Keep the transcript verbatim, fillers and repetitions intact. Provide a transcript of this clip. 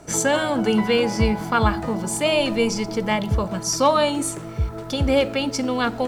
Em vez de falar com você, em vez de te dar informações, quem de repente não acompanha